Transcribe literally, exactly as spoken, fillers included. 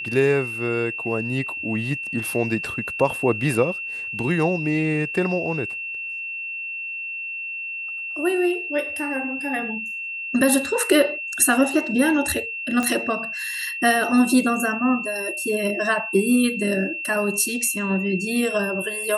Glaive, euh, Koenig ou Hit, ils font des trucs parfois bizarres, bruyants, mais tellement honnêtes. Oui, oui, oui, carrément, carrément. Ben, je trouve que ça reflète bien notre, é- notre époque. Euh, on vit dans un monde euh, qui est rapide, euh, chaotique, si on veut dire, euh, brillant.